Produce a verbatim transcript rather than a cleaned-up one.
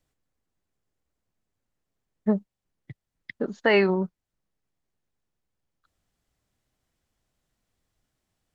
सही हूँ।